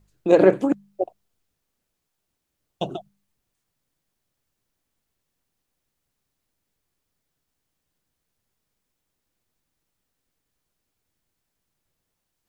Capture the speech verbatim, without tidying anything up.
de respuesta.